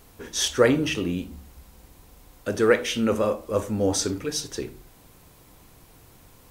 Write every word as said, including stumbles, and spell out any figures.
strangely, a direction of, a, of more simplicity.